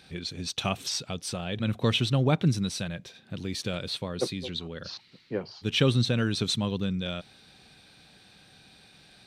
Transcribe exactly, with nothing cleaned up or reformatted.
his his toughs outside. And of course, there's no weapons in the Senate, at least uh, as far as Caesar's aware. Yes. The chosen senators have smuggled in uh,